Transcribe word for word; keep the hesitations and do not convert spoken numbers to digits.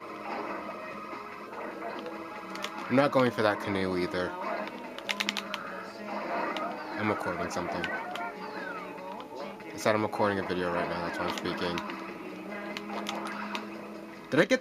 I'm not going for that canoe either. I'm recording something. I said I'm recording a video right now, that's why I'm speaking. Did I get